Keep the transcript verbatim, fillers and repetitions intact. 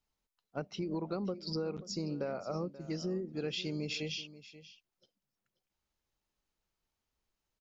Ati “Urugamba tuzarutsinda aho tugeze birashimishije